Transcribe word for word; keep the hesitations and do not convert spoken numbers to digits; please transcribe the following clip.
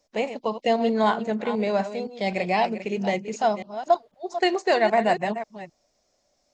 Pensa, o povo tem um menino lá, tem um primo meu, assim, que é agregado, que ele bebe que só. Não, uns primos teus, na verdade, né?